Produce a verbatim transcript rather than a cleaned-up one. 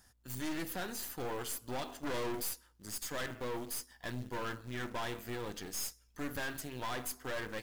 The defense force blocked roads, destroyed boats, and burned nearby villages, preventing widespread evacuation.